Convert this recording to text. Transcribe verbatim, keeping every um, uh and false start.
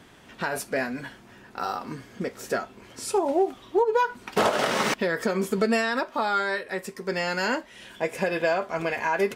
has been um, mixed up. So we'll be back. Here comes the banana part. I took a banana, I cut it up, I'm going to add it